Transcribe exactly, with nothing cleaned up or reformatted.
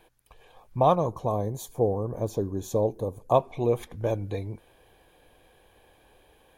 Monoclines form as a result of uplift bending.